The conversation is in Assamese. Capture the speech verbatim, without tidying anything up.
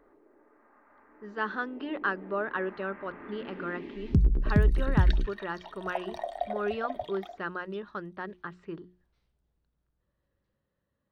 জাহাংগীৰ আকবৰ আৰু তেওঁৰ পত্নী এগৰাকী ভাৰতীয় ৰাজপুত ৰাজকুমাৰী মৰিয়ম উজ জামানীৰ সন্তান আছিল।